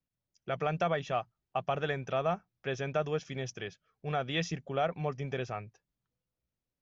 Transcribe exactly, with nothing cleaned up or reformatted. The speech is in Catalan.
La planta baixa, a part de l'entrada, presenta dues finestres, una d'elles circular molt interessant.